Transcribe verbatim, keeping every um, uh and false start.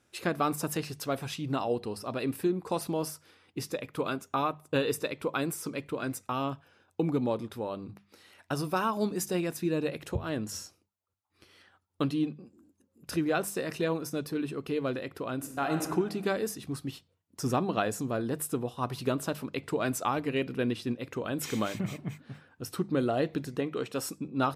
In Wirklichkeit waren es tatsächlich zwei verschiedene Autos, aber im Filmkosmos ist der Ecto eins A, äh, ist der Ecto eins zum Ecto eins A umgemodelt worden. Also warum ist er jetzt wieder der Ecto eins? Und die trivialste Erklärung ist natürlich, okay, weil der Ecto eins A eins kultiger ist. Ich muss mich zusammenreißen, weil letzte Woche habe ich die ganze Zeit vom Ecto eins A geredet, wenn ich den Ecto eins gemeint habe. Es tut mir leid, bitte denkt euch das nach